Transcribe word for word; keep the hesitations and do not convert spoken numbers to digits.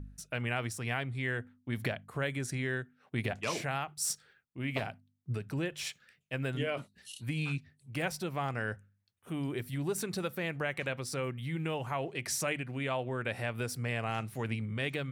I mean, obviously I'm here. We've got Craig is here. We got Yo. Chops. We got the Glitch. And then yeah. the guest of honor, who, if you listen to the Fan Bracket episode, you know how excited we all were to have this man on for the Mega